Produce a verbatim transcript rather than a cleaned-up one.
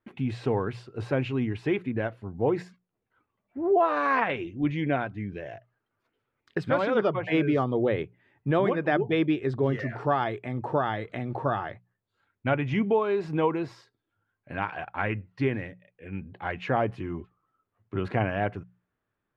safety source, essentially your safety net for voice. Why would you not do that? Especially with a baby is, on the way, knowing what, that that what, baby is going yeah. to cry and cry and cry. Now, did you boys notice, and I, I didn't, and I tried to, but it was kind of after